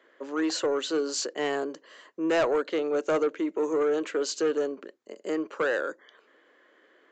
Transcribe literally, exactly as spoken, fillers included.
of resources and networking with other people who are interested in in prayer.